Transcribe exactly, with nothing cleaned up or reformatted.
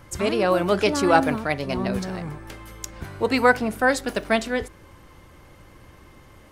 video and we'll get you up and printing in no time. We'll be working first with the printer.